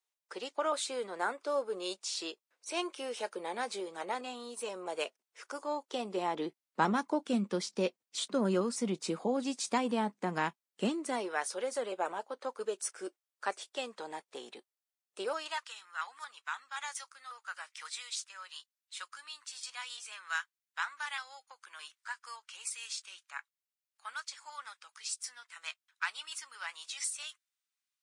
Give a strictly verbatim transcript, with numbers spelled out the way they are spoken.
クリコロ州の南東部に位置し、せんきゅうひゃくななじゅうななねん以前まで複合県であるバマコ県として首都を要する地方自治体であったが、現在はそれぞれバマコ特別区、カティ県となっている。ティオイラ県は主にバンバラ族農家が居住しており、植民地時代以前はバンバラ王国の一角を形成していた。この地方の特質のため、アニミズムはにじゅっせい